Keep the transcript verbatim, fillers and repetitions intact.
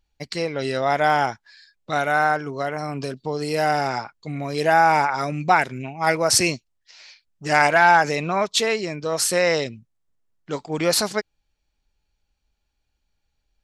Es que lo llevara para lugares donde él podía como ir a, a un bar, ¿no? Algo así. Ya era de noche y entonces lo curioso fue